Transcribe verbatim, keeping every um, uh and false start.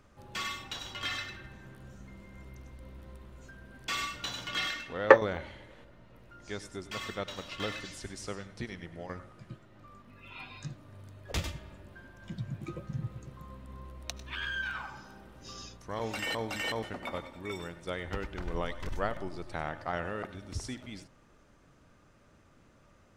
Well, uh, guess there's not that much left in City seventeen anymore. Probably, probably talking about ruins. I heard they were like Rappel's attack. I heard the C P's